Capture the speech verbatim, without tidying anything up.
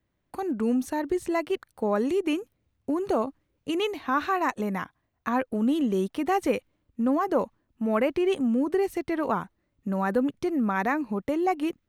ᱠᱷᱚᱱ room service ᱞᱟᱹᱜᱤᱫ ᱠᱚᱞ ᱞᱤᱫᱟᱹᱧ ᱩᱱᱫᱚ ᱤᱧᱤᱧ ᱦᱟᱦᱟᱲᱟᱜ ᱞᱮᱱᱟ ᱟᱨ ᱩᱱᱤᱭ ᱞᱟᱹᱭ ᱠᱮᱫᱟ ᱡᱮ ᱱᱚᱶᱟ ᱫᱚ ᱢᱚᱬᱮ ᱴᱤᱲᱤᱡ ᱢᱩᱫᱽᱨᱮ ᱥᱮᱴᱮᱨᱚᱜᱼᱟ ᱾ ᱱᱚᱶᱟ ᱫᱚ ᱢᱤᱫᱴᱟᱝ ᱢᱟᱨᱟᱝ ᱦᱳᱴᱮᱞ ᱞᱟᱹᱜᱤᱫ